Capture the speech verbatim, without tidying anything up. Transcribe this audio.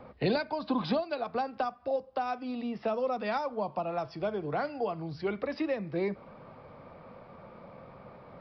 En la construcción de la planta potabilizadora de agua para la ciudad de Durango, anunció el presidente,